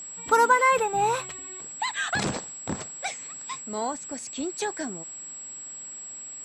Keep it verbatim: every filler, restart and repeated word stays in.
転ばないでね。もう少し緊張感を。